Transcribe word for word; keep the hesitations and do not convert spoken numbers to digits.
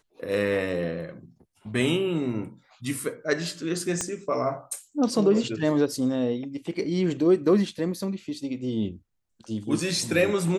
é, bem. dif- A dist- eu esqueci de falar. Não, são Oh, dois meu Deus. extremos, assim, né? E, fica, e os dois, dois extremos são difíceis de, de, de Os vi- viver. extremos